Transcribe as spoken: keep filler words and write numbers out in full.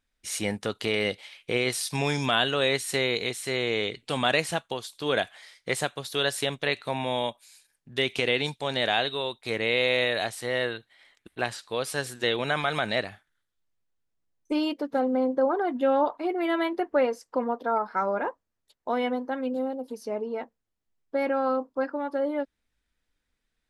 Siento que es muy malo ese, ese, tomar esa postura, esa postura siempre como de querer imponer algo, querer hacer las cosas de una mal manera. Sí, totalmente. Bueno, yo genuinamente, pues como trabajadora, obviamente a mí me beneficiaría, pero pues como te digo,